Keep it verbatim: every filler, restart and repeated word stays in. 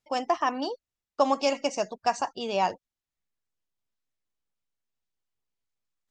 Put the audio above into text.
cuentas a mí cómo quieres que sea tu casa ideal.